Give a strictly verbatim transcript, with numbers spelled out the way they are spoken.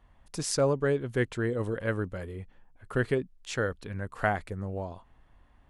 To celebrate a victory over everybody, a cricket chirped in a crack in the wall.